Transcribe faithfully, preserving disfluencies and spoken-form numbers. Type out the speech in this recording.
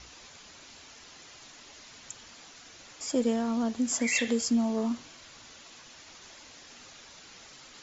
сериал алиса селезнева.